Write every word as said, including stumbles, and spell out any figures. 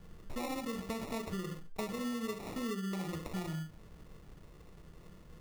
Tried as best I could, as only a fool never can.